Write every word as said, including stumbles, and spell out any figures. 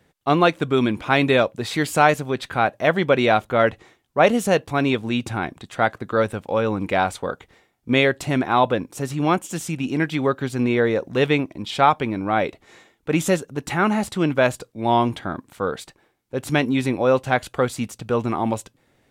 Unlike the boom in Pinedale, the sheer size of which caught everybody off guard, Wright has had plenty of lead time to track the growth of oil and gas work. Mayor Tim Albin says he wants to see the energy workers in the area living and shopping in Wright. But he says the town has to invest long-term first. That's meant using oil tax proceeds to build an almost